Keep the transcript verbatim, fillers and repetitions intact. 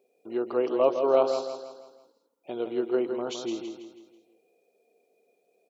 of your great love for us, and of your great mercy.